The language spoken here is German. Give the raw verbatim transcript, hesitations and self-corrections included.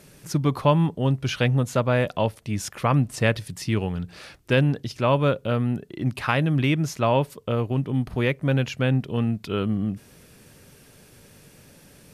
zu bekommen und beschränken uns dabei auf die Scrum-Zertifizierungen. Denn ich glaube, ähm, in keinem Lebenslauf äh, rund um Projektmanagement und ähm,